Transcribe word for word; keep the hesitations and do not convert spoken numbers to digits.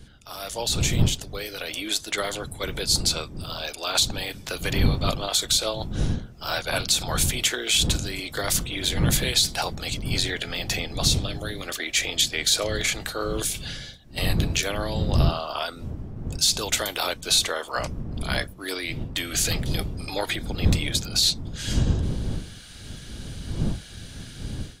Uh, I've also changed the way that I use the driver quite a bit since I, I last made the video about MouseXL. I've added some more features to the graphic user interface that help make it easier to maintain muscle memory whenever you change the acceleration curve. And in general, uh, I'm still trying to hype this driver up. I really do think new, more people need to use this.